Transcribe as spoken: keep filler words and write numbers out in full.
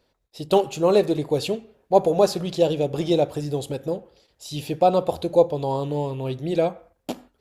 Si t'en- tu l'enlèves de l'équation, moi pour moi celui qui arrive à briguer la présidence maintenant, s'il fait pas n'importe quoi pendant un an, un an et demi là,